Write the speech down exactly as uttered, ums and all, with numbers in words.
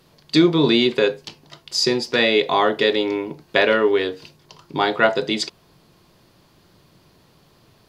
do believe that since they are getting better with Minecraft, that these